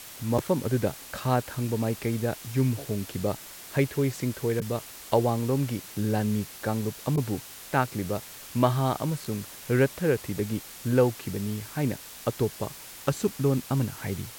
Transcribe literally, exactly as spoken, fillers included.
ꯃꯐꯝ ꯑꯗꯨꯗ ꯈꯥ ꯊꯪꯕ ꯃꯥꯏꯀꯩꯗ ꯌꯨꯝ ꯍꯣꯡꯈꯤꯕ ꯍꯩꯊꯣꯏ ꯁꯤꯡꯊꯣꯏꯔꯕ ꯑꯋꯥꯡꯂꯣꯝꯒꯤ ꯂꯥꯟꯃꯤ ꯀꯥꯡꯂꯨꯞ ꯑꯃꯕꯨ ꯇꯥꯛꯂꯤꯕ ꯃꯍꯥ ꯑꯃꯁꯨꯡ ꯔꯥꯊꯔꯊꯤꯗꯒꯤ ꯂꯧꯈꯤꯕꯅꯤ ꯍꯥꯏꯅ ꯑꯇꯣꯞꯄ ꯑꯁꯨꯞꯂꯣꯟ ꯑꯃꯅ ꯍꯥꯏꯔꯤ꯫